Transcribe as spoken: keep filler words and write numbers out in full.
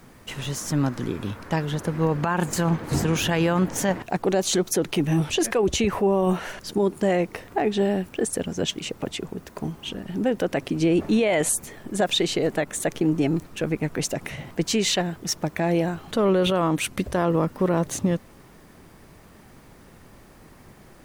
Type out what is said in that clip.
Wszyscy modlili. Także to było bardzo wzruszające. Akurat ślub córki był. Wszystko ucichło, smutek, także wszyscy rozeszli się po cichutku. Że był to taki dzień i jest. Zawsze się tak z takim dniem człowiek jakoś tak wycisza, uspokaja. To leżałam w szpitalu akurat, nie?